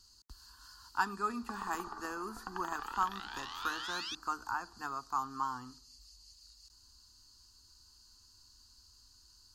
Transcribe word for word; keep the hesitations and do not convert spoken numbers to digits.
I'm going to hate those who have found that treasure because I've never found mine.